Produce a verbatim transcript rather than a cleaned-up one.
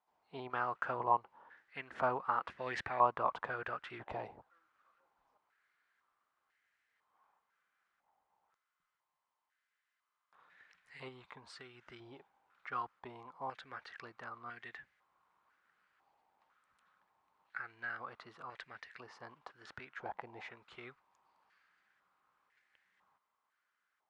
email colon info at voicepower dot co dot uk. Here you can see the job being automatically downloaded, and now it is automatically sent to the speech recognition queue.